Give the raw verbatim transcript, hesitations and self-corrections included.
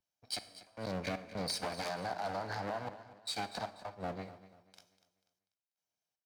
اینجا نیست، وگرنه الان همه چی تا خواب داریم.